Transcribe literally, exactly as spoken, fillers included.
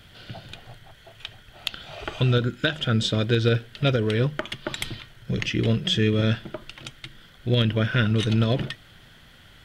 On the left hand side there's a, another reel which you want to uh, wind by hand with a knob.